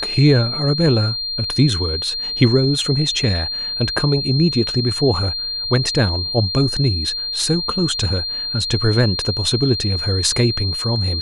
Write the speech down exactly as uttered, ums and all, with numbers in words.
"Here, Arabella!" At these words he rose from his chair, and coming immediately before her, went down on both knees so close to her as to prevent the possibility of her escaping from him.